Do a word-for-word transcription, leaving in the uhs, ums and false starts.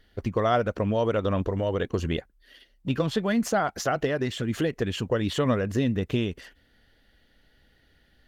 particolare da promuovere o da non promuovere e così via. Di conseguenza sta a te adesso riflettere su quali sono le aziende che